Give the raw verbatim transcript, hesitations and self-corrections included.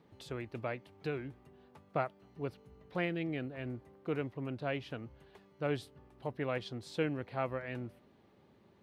to eat the bait do, but with planning and, and good implementation, those populations soon recover and